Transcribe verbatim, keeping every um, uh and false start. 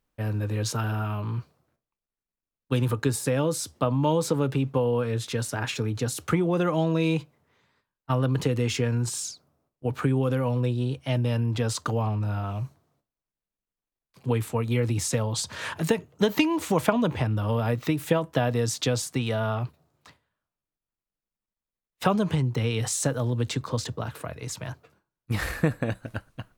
and there's um waiting for good sales, but most of the people is just actually just pre-order only, unlimited editions, or pre-order only, and then just go on uh, wait for yearly sales. I think the thing for Fountain Pen though, I think felt that is just the uh, Fountain Pen Day is set a little bit too close to Black Fridays, man.